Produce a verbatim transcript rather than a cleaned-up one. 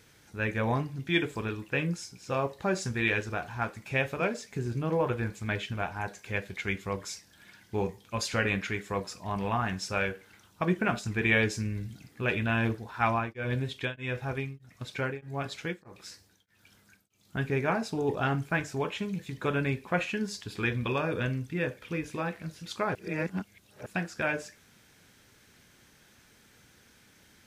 they go on. Beautiful little things. So I'll post some videos about how to care for those, because there's not a lot of information about how to care for tree frogs, well, Australian tree frogs online. So I'll be putting up some videos and let you know how I go in this journey of having Australian white tree frogs. Okay guys, well um, thanks for watching. If you've got any questions, just leave them below, and yeah, please like and subscribe. Yeah. Thanks guys.